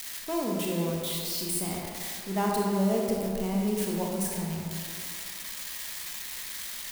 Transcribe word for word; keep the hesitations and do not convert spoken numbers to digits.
"Oh, George," she said, without a word to prepare me for what was coming.